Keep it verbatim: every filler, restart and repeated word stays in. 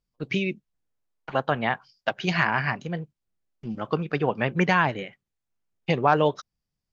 คือพี่แล้วตอนเนี้ยแต่พี่หาอาหารที่มันอืมเราก็มีประโยชน์ไม่ไม่ได้เลยเห็นว่าโล